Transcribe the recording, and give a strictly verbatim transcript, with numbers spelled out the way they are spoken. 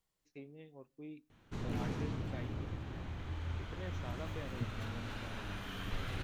इसी में और कोई पराठे चाहिए, इतने ज़्यादा प्यारे लगते हैं वो।